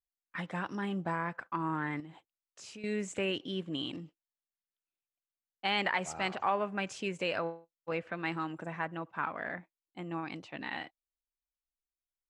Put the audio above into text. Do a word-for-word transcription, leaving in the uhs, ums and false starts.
I got mine back on Tuesday evening. And I wow. spent all of my Tuesday away from my home because I had no power and no internet.